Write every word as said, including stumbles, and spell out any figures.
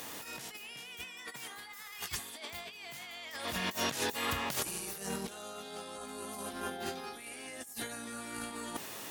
Even though